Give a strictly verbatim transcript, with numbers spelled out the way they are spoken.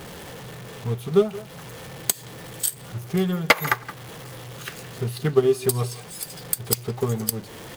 вот сюда, отстреливается. То есть, либо если у вас эта штуковина будет